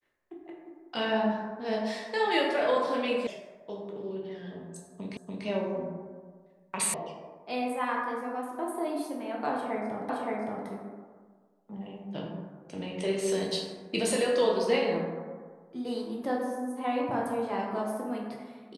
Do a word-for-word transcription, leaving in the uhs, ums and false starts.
É, é. Não, e outra outra também que o o né, como que como que é o a série. Exato, esse eu gosto bastante também, eu gosto de Harry Potter. Harry Potter. É, então, também é interessante. E você leu todos dele, não? Li, li todos os Harry Potter já, eu gosto muito.